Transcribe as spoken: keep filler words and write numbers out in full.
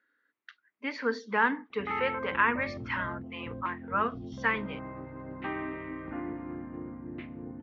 This was done to fit the Irish town name on road signage.